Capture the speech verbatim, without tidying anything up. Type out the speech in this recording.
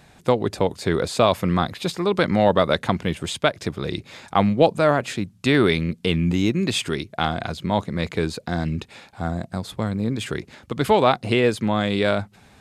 Thought we'd talk to Asaf and Max just a little bit more about their companies respectively and what they're actually doing in the industry uh, as market makers and uh, elsewhere in the industry. But before that, here's my uh,